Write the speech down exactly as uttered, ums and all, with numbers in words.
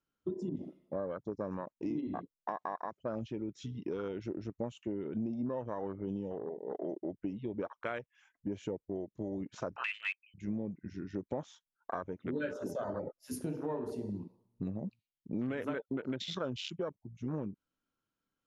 Petit. Ouais, ouais, totalement. Et a- Oui. a- a- après Ancelotti, euh, je, je pense que Neymar va revenir au, au- au pays, au Bercail, bien sûr, pour, pour sa du monde, je, je pense, avec le Ouais, c'est P S G. ça, ouais. C'est ce que je vois aussi, moi. Mhm. Mais, mais, mais, Exact. mais ce sera une super Coupe du Monde.